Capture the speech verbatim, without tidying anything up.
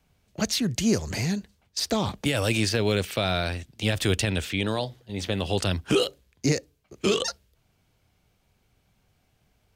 What's your deal, man? Stop. Yeah, like you said, what if uh, you have to attend a funeral and you spend the whole time... Yeah.